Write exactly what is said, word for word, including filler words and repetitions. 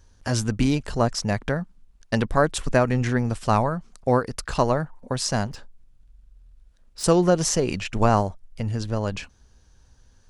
As the bee collects nectar and departs without injuring the flower or its color or scent, so let a sage dwell in his village.